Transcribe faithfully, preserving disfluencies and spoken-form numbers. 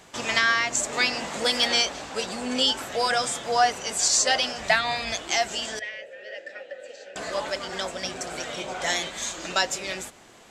Nicki Minaj, spring blinging it with unique auto sports is shutting down every last bit of competition. You already know when they do, they get done. I'm about to, you know what I'm saying?